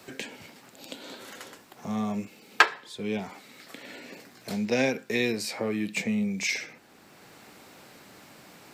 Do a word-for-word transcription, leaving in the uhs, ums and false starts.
Um, so yeah, and that is how you change